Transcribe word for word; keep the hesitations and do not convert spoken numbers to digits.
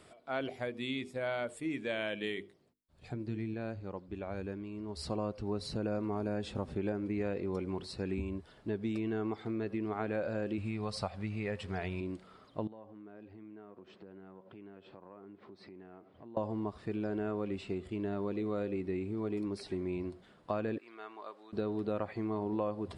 الحديث في ذلك. الحمد لله رب العالمين، والصلاة والسلام على أشرف الأنبياء والمرسلين نبينا محمد وعلى آله وصحبه أجمعين. اللهم ألهمنا رشدنا وقنا شر أنفسنا. اللهم اغفر لنا ولشيخنا ولوالديه وللمسلمين. قال الإمام أبو داود رحمه الله